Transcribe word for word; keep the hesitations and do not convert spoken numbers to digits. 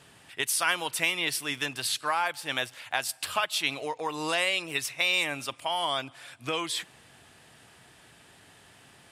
It simultaneously then describes him as, as touching or, or laying his hands upon those who